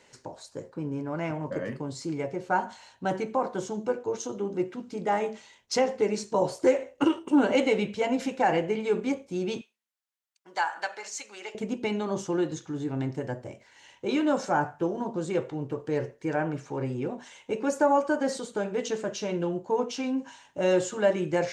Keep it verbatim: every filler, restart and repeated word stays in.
risposte, quindi non è uno che ti Ok. consiglia che fa, ma ti porta su un percorso dove tu ti dai certe risposte e devi pianificare degli obiettivi da, da perseguire che dipendono solo ed esclusivamente da te. E io ne ho fatto uno così appunto per tirarmi fuori io, e questa volta adesso sto invece facendo un coaching eh, sulla leadership